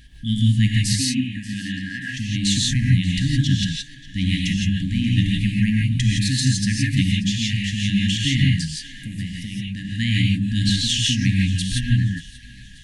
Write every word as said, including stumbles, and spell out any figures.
Although they can see that it is actually supremely intelligent, they yet do not believe that it can bring into existence everything that she actually understands, for they think that they, the decision-making is permanent.